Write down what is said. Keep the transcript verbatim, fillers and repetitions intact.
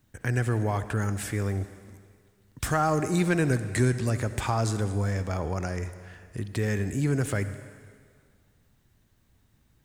I never walked around feeling proud, even in a good, like a positive way about what I did. And even if I